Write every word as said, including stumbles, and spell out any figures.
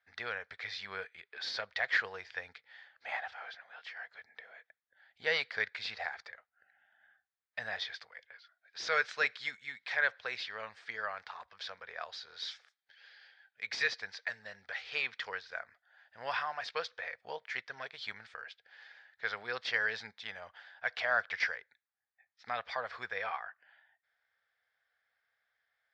doing it because you uh, subtextually think, man, if I was in a wheelchair, I couldn't do it. Yeah, you could, because you'd have to. And that's just the way it is. So it's like you, you kind of place your own fear on top of somebody else's existence and then behave towards them. And well, how am I supposed to behave? Well, treat them like a human first. Because a wheelchair isn't, you know, a character trait. It's not a part of who they are.